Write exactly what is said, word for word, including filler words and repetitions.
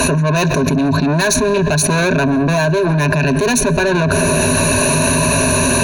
Roberto tiene un gimnasio en el paseo Ramón Beade, una carretera separa el local.